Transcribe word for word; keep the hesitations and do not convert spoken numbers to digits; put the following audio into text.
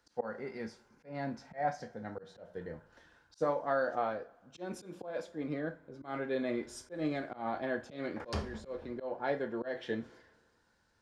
for. It is fantastic, the number of stuff they do. So our uh, Jensen flat screen here is mounted in a spinning uh, entertainment enclosure, so it can go either direction.